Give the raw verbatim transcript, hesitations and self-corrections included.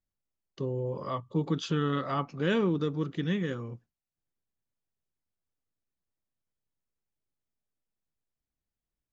तो आपको कुछ, आप गए हो उदयपुर की नहीं गए हो?